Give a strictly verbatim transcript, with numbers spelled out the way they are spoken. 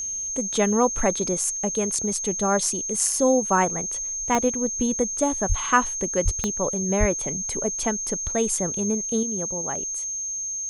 The general prejudice against Mister Darcy is so violent that it would be the death of half the good people in Meryton to attempt to place him in an amiable light.